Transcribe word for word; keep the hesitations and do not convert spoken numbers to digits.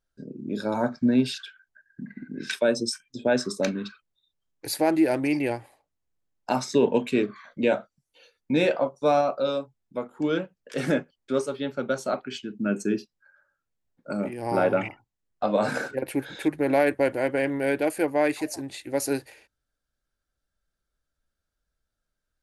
Irak nicht. Ich weiß es, ich weiß es dann nicht. Es waren die Armenier. Ach so, okay, ja. Nee, ob war, äh, war cool. Du hast auf jeden Fall besser abgeschnitten als ich. Äh, ja. Leider. Aber. Ja, tut, tut mir leid, bei, bei, beim, äh, dafür war ich jetzt in, was, äh,